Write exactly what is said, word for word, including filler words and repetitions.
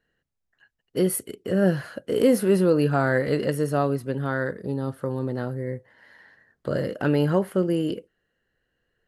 It's uh, it's it's really hard. It, it's it's always been hard, you know, for women out here. But I mean, hopefully.